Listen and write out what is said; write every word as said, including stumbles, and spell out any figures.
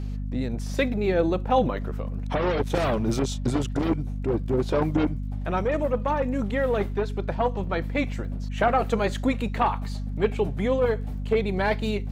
the Insignia lapel microphone. How do I sound? Is this is this good? Do I, do I sound good? And I'm able to buy new gear like this with the help of my patrons. Shout out to my squeaky cocks, Mitchell Bueller, Katie Mackey,